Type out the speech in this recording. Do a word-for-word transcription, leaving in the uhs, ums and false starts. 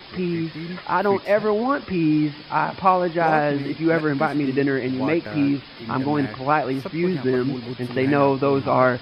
peas. I don't ever want peas. I apologize if you ever invite me to dinner and you make peas. I'm going to politely refuse them and say, no, those are